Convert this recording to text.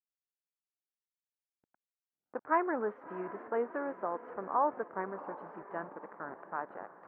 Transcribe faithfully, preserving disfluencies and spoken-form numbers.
The primer list view displays the results from all of the primer searches you've done for the current project.